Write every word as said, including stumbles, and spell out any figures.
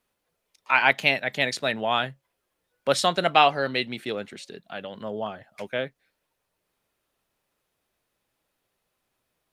I, I can't I can't explain why, but something about her made me feel interested. I don't know why. Okay.